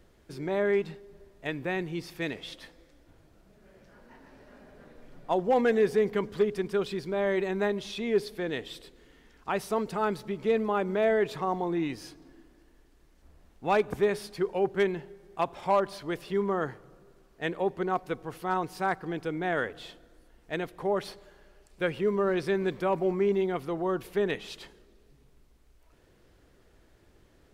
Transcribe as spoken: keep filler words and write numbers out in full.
He's married, and then he's finished. A woman is incomplete until she's married, and then she is finished. I sometimes begin my marriage homilies like this to open up hearts with humor and open up the profound sacrament of marriage. And of course, the humor is in the double meaning of the word finished.